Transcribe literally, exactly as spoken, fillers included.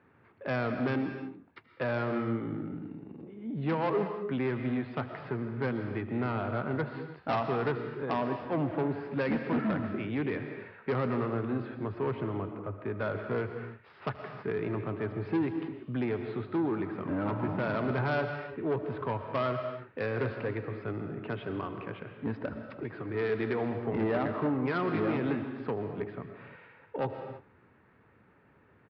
Men jag upplever ju saxen väldigt nära en röst. Ja. Alltså röst, ja, omfångsläget på en sax är ju det. Jag hörde en analys för massa år sedan om att, att det är därför sax inom parentes musik blev så stor liksom. Ja. Att det, är så här, ja, men det här det återskapar eh, röstläget hos en, kanske en man kanske. Just det. Liksom, det, är, det är det omfång man ja. kan sjunga och det är ja. mer lite sång liksom. Och